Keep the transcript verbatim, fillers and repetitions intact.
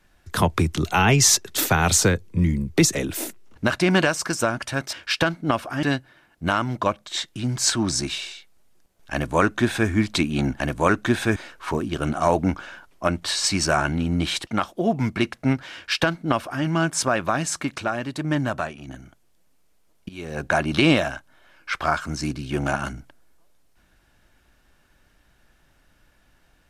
Kapitel eins, die Verse neun bis elf. Nachdem er das gesagt hat, standen auf einmal, nahm Gott ihn zu sich. Eine Wolke verhüllte ihn, eine Wolke vor ihren Augen, und sie sahen ihn nicht. Nach oben blickten, standen auf einmal zwei weiß gekleidete Männer bei ihnen. »Ihr Galiläer«, sprachen sie die Jünger an.